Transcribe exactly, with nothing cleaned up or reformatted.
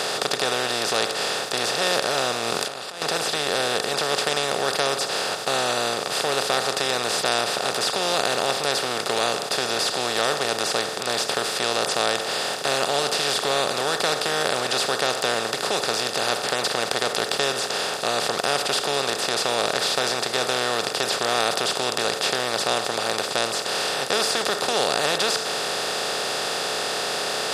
put together these like these um, high intensity uh, interval training workouts uh, for the faculty and the staff at the school. And oftentimes we would go out to the schoolyard. We had this like nice turf field outside, and all the teachers go out in the workout gear, and we just work out there. And it'd be cool because you'd have parents come and pick up their kids uh, from after school, and they'd see us all exercising together, or the kids who were out after school would be like cheering us on from behind the fence. It was super cool, and it just